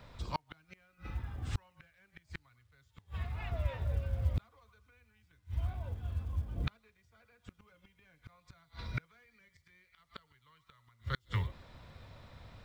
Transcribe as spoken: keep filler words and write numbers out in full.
of Ghanaians from the N D C manifesto. That was the main reason. And they decided to do a media encounter the very next day after we launched our manifesto.